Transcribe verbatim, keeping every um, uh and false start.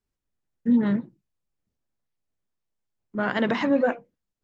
مهم. ما انا بحب بقى.